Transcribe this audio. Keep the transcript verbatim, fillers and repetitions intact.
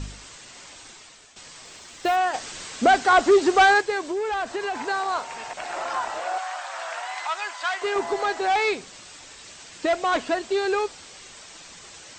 ते मैं काफी जमाने ते अबूर हासिल रखना वा अगर साडी हुकूमत रही ते माशरती उलूम